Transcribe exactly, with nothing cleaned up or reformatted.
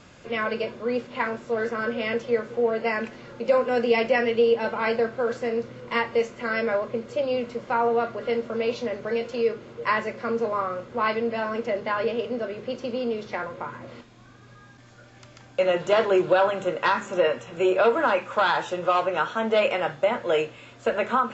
now to get grief counselors on hand here for them. We don't know the identity of either person at this time. I will continue to follow up with information and bring it to you as it comes along. Live in Wellington, Thalia Hayden, W P T V News Channel five. In a deadly Wellington accident, the overnight crash involving a Hyundai and a Bentley sent the compound